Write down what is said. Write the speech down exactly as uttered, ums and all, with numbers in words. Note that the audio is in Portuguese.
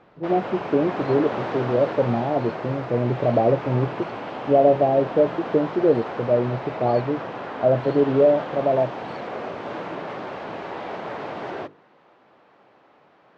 uma assistente dele, porque ele é formado, assim, então ele trabalha com isso, e ela vai ser assistente dele, porque daí, nesse caso, ela poderia trabalhar